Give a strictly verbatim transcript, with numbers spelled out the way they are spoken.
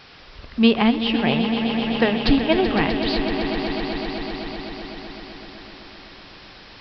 Meandering thirty milligrams.